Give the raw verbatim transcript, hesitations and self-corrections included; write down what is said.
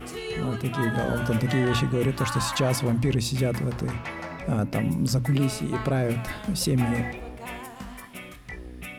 Вот такие, вот он такие вещи говорит, то, что сейчас вампиры сидят в этой, а, там, закулисье и правят всеми